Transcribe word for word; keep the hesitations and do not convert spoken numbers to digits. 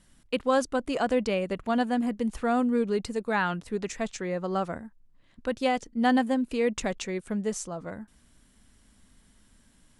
It was but the other day that one of them had been thrown rudely to the ground through the treachery of a lover, but yet none of them feared treachery from this lover.